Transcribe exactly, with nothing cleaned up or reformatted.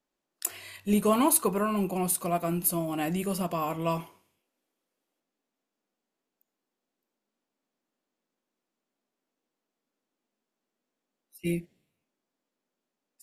Li conosco, però non conosco la canzone. Di cosa parla? Sì.